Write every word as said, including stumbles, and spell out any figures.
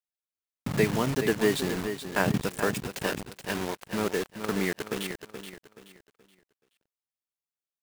They won the division at the first attempt and were promoted Premier Division.